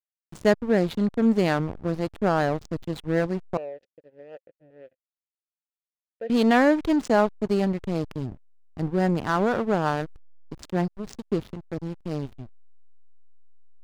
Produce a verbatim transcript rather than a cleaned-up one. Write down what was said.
Separation from them was a trial such as rarely falls to the lot of man. But he nerved himself for the undertaking, and when the hour arrived, his strength was sufficient for the occasion.